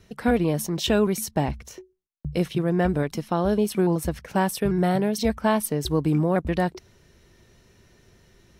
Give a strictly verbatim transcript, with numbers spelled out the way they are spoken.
Be courteous and show respect. If you remember to follow these rules of classroom manners, your classes will be more productive.